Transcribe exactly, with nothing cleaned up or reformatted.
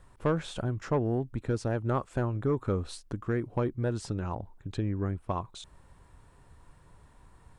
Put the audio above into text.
First, I am troubled because I have not found Gokos, the great white medicine owl, continued Running Fox.